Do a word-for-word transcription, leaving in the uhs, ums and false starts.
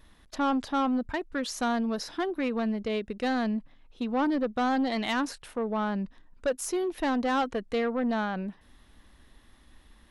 Tom Tom the piper's son was hungry when the day begun. He wanted a bun and asked for one, but soon found out that there were none.